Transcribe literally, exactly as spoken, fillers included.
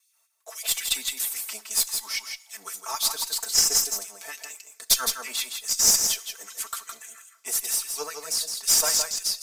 Quick strategic thinking is crucial, and with obstacles consistently impending, determination is essential and overcoming. It's willingness, decisiveness,